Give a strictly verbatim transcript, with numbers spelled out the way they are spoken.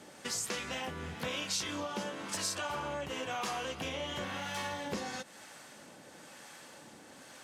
This thing that makes you want to start it all again.